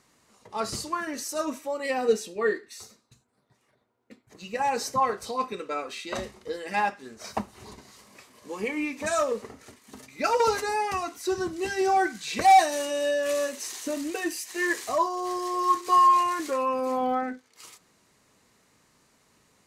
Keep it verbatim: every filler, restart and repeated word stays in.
I swear it's so funny how this works. You gotta start talking about shit, and it happens. Well, here you go. Going out to the New York Jets, to Mister Old Barndor.